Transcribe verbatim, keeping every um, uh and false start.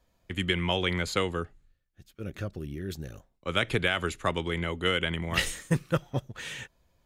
Have you been mulling this over? It's been a couple of years now. Well, that cadaver's probably no good anymore. No.